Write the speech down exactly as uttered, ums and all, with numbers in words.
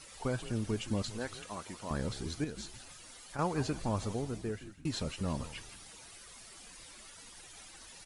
Question which must next occupy us is this: how is it possible that there should be such knowledge?